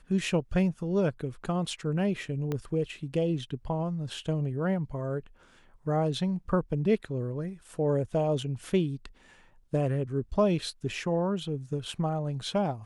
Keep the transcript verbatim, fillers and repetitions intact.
Who shall paint the look of consternation with which he gazed upon the stony rampart, rising perpendicularly for a thousand feet, that had replaced the shores of the smiling south?